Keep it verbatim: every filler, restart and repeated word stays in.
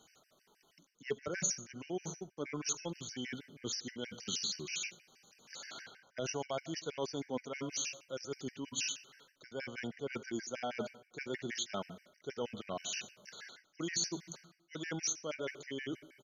e aparece de novo para nos conduzir no seguimento de Jesus. A João Batista nós encontramos as atitudes que devem caracterizar cada cristão, cada um de nós. Por isso, pedimos para que